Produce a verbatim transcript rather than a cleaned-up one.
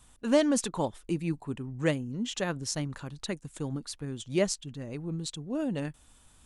Then, Mister Koff, if you could arrange to have the same cutter take the film exposed yesterday with Mister Werner,